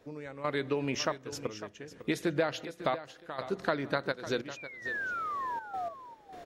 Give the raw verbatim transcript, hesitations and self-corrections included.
unu ianuarie două mii șaptesprezece, este de așteptat ca atât calitatea rezerviștilor